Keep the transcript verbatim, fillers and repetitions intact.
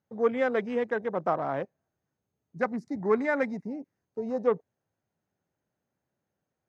गोलियां लगी है करके बता रहा है। जब इसकी गोलियां लगी थी तो ये जो